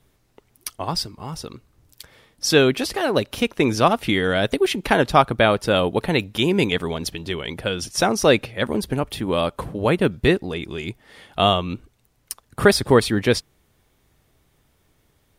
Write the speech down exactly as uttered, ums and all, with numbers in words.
Awesome, awesome. So just to kind of like kick things off here, I think we should kind of talk about uh, what kind of gaming everyone's been doing, because it sounds like everyone's been up to uh, quite a bit lately. Um, Chris, of course, you were just